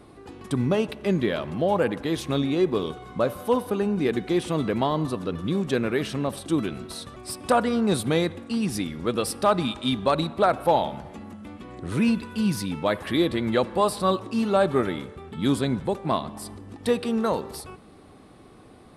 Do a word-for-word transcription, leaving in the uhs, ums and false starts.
To make India more educationally able by fulfilling the educational demands of the new generation of students, studying is made easy with the Study eBuddy platform. Read easy by creating your personal e-library using bookmarks, taking notes,